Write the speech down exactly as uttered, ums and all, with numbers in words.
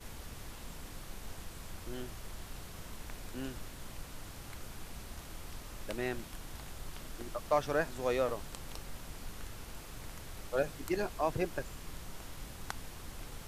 مم. مم. تمام. بنقطع شرايح صغيرة. شرايح كبيرة، اه فهمتك.